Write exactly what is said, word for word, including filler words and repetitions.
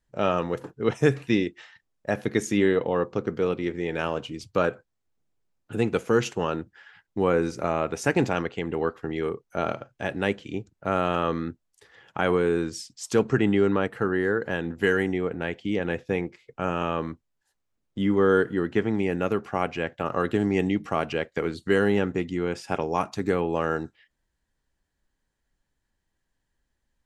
um, with with the efficacy or, or applicability of the analogies. But I think the first one was uh, the second time I came to work from you uh, at Nike. Um, I was still pretty new in my career and very new at Nike, and I think um, you were you were giving me another project on, or giving me a new project that was very ambiguous, had a lot to go learn.